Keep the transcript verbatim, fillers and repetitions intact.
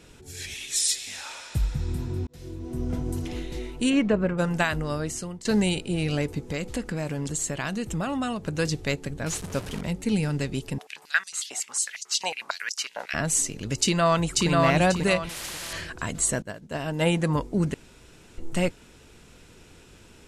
I dobar vam dan u ovoj sunčani i lepi petak. Verujem da se radujete. Malo, malo pa dođe petak, da li ste to primetili? I onda je vikend pred nama i svi smo srećni, ili bar većina nas, ili većina onih koji ne rade. Ajde sada da ne idemo u tek